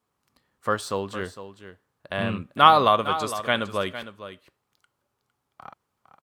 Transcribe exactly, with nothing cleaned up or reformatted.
First Soldier. First Soldier. Um, mm. not a lot of it, not just, kind of, just like, kind of like